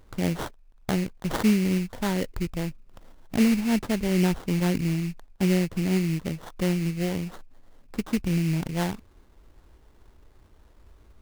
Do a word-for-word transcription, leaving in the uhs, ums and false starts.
because I assume quiet people, and they'd had trouble enough from white men, American and English, during the wars, to keep them in that lot.